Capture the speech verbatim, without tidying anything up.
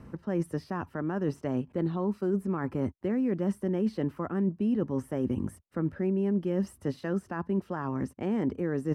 place to shop for Mother's Day than Whole Foods Market. They're your destination for unbeatable savings, from premium gifts to show-stopping flowers and irresistible